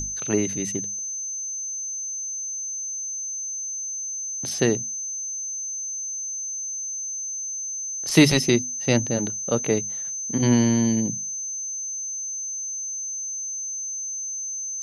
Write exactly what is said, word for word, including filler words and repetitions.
Re difícil. Sí, sí, sí, sí, sí, entiendo. Ok. Mm,